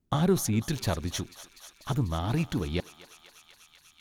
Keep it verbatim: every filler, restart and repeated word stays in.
ആരോ സീറ്റിൽ ഛർദ്ദിച്ചു. അത് നാറീട്ടു വയ്യ.